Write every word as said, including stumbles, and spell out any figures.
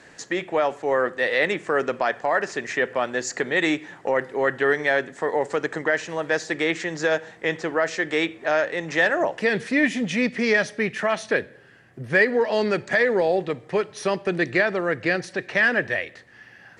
speak well for any further bipartisanship on this committee, or or during uh, for or for the congressional investigations uh, into Russiagate uh, in general. Can Fusion G P S be trusted? They were on the payroll to put something together against a candidate.